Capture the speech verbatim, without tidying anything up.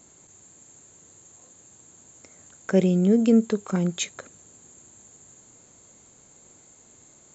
коренюгин туканчик